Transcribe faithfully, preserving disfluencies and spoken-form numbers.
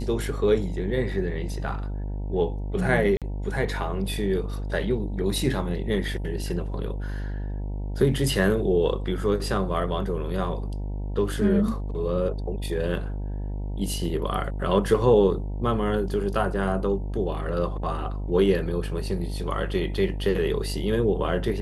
都是和已经认识的人一起打，我不太、嗯、不太常去在游游戏上面认识新的朋友。所以之前我比如说像玩王者荣耀，都是和同学一起玩，嗯、然后之后慢慢就是大家都不玩了的话，我也没有什么兴趣去玩这这这类游戏，因为我玩这些